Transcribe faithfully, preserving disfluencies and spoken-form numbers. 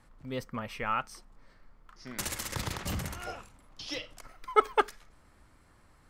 missed my shots. Hmm. Oh, shit!